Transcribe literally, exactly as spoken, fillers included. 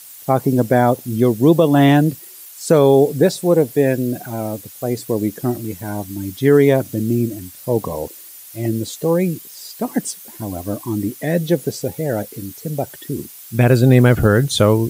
talking about Yoruba land. So this would have been uh, the place where we currently have Nigeria, Benin, and Togo. And the story starts, however, on the edge of the Sahara in Timbuktu. That is a name I've heard, so